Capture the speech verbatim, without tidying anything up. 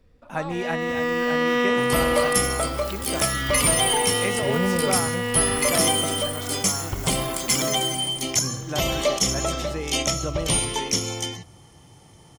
אני, אני, אני, אני, כן, כאילו ככה. איזה עוד סיבה, להגיד שזה ייגמר.